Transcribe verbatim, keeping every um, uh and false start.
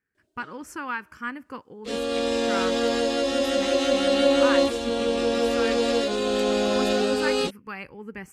But also I've kind of got all this extra information and advice to give you. So, of course, because I give away all the best